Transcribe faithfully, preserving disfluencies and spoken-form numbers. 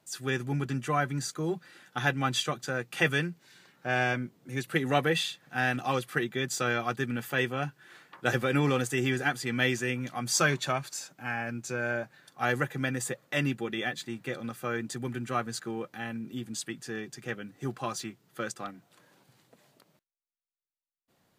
with Wimbledon driving school. I had my instructor Kevin. Um, he was pretty rubbish and I was pretty good, so I did him a favour. No, but in all honesty, he was absolutely amazing. I'm so chuffed, and uh, I recommend this to anybody. Actually get on the phone to Wimbledon driving school and even speak to, to Kevin. He'll pass you first time.